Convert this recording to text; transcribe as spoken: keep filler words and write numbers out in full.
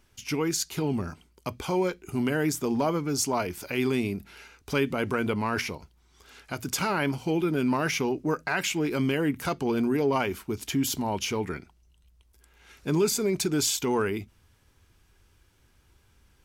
Joyce Kilmer, a poet who marries the love of his life, Aileen, played by Brenda Marshall. At the time, Holden and Marshall were actually a married couple in real life with two small children. In listening to this story,